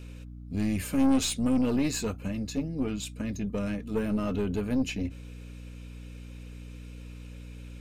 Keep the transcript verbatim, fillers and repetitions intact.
The famous Mona Lisa painting was painted by Leonardo da Vinci.